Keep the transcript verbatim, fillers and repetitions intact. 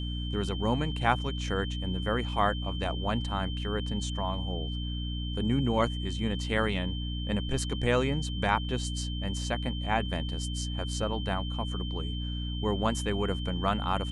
There is a Roman Catholic church in the very heart of that one-time Puritan stronghold. The New North is Unitarian, and Episcopalians, Baptists, and Second Adventists have settled down comfortably, where once they would have been run out of